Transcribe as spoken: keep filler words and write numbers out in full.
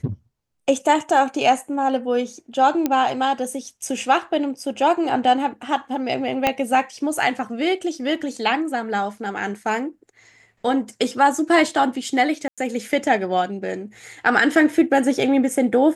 Ich dachte auch die ersten Male, wo ich joggen war, immer, dass ich zu schwach bin, um zu joggen. Und dann hat, hat, hat mir irgendwer gesagt, ich muss einfach wirklich, wirklich langsam laufen am Anfang. Und ich war super erstaunt, wie schnell ich tatsächlich fitter geworden bin. Am Anfang fühlt man sich irgendwie ein bisschen doof,